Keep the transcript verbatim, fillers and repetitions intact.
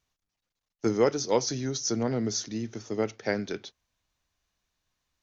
The word is also used synonymously with the word "pandit".